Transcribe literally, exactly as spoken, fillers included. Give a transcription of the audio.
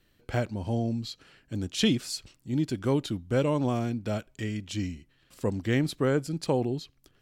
Pat Mahomes, and the Chiefs, you need to go to bet online dot a g. From game spreads and totals